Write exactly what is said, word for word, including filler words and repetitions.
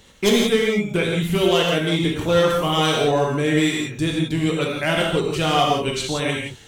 anything that you feel like I need to clarify or maybe didn't do an adequate job of explaining,